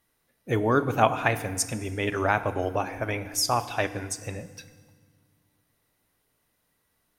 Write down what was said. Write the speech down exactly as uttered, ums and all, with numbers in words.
A word without hyphens can be made wrappable by having soft hyphens in it.